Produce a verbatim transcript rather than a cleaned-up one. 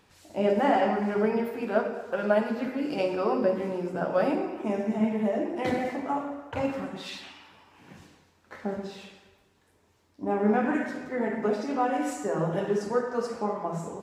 And then we're going to bring your feet up at a ninety degree angle and bend your knees that way. Hands behind your head. And you're going to come up and crunch. Crunch. Now remember to keep your body still and just work those core muscles.